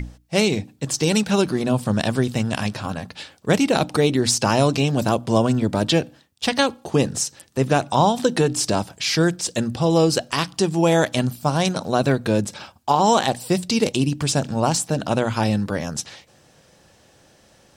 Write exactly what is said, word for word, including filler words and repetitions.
Hey, it's Danny Pellegrino from Everything Iconic. Ready to upgrade your style game without blowing your budget? Check out Quince. They've got all the good stuff, shirts and polos, activewear, and fine leather goods, all at fifty to eighty percent less than other high-end brands.